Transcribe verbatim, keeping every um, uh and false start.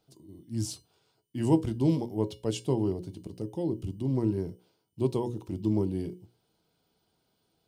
из... Его придумал... Вот почтовые вот эти протоколы придумали до того, как придумали